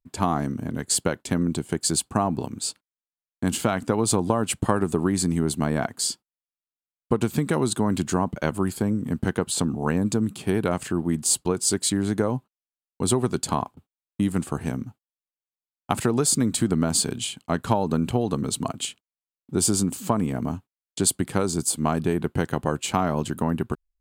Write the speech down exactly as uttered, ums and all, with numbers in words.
time and expect him to fix his problems. In fact, that was a large part of the reason he was my ex. But to think I was going to drop everything and pick up some random kid after we'd split six years ago was over the top, even for him. After listening to the message, I called and told him as much. This isn't funny, Emma. Just because it's my day to pick up our child, you're going to